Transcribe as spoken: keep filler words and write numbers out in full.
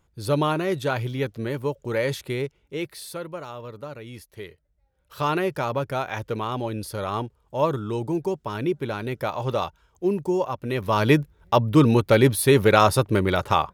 زمانہ جاہلیت میں وہ قریش کے ایک سربرآوردہ رئیس تھے۔ خانہ کعبہ کا اہتمام و انصرام اور لوگوں کو پانی پلانے کا عہدہ ان کو اپنے والد عبد المطلب سے وراثت میں ملا تھا۔